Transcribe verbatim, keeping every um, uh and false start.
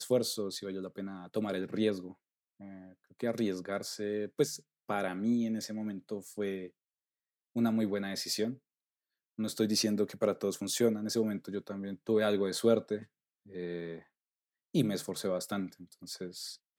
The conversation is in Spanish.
esfuerzo, si valió la pena tomar el riesgo. Eh, creo que arriesgarse, pues para mí en ese momento fue una muy buena decisión. No estoy diciendo que para todos funciona. En ese momento yo también tuve algo de suerte eh, y me esforcé bastante. Entonces,